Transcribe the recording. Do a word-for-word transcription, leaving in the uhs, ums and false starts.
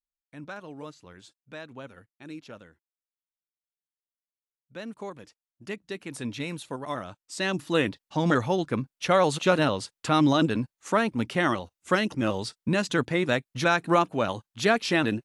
and battle rustlers, bad weather, and each other. Ben Corbett, Dick Dickinson, James Ferrara, Sam Flint, Homer Holcomb, Charles Juddels, Tom London, Frank McCarroll, Frank Mills, Nestor Pavek, Jack Rockwell, Jack Shannon,